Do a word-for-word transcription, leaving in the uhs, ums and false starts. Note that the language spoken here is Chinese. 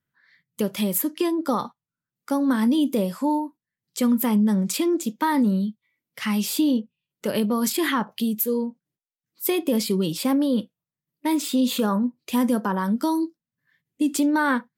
就提出警告，讲马尼地区将在两千一百年开始就会无适合居住。这就是为虾米？咱时常听到别人讲，你即马